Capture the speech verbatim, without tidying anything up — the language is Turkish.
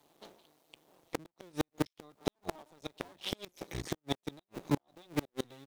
bin dokuz yüz yetmiş dörtte muhafazakar Heath hükümetinin maden görevlileri